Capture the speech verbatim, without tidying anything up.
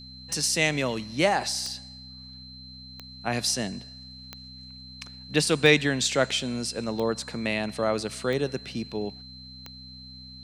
to Samuel, "Yes, I have sinned. Disobeyed your instructions and the Lord's command, for I was afraid of the people